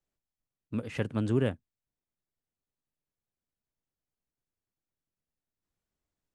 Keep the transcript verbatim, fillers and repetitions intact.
म- शर्त मंजूर है?